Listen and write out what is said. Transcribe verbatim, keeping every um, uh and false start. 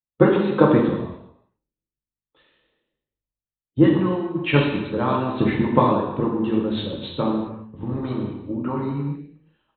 První kapitola. Jednou časně z rána se šlupálek probudil ve svém stanu v Mumijním údolí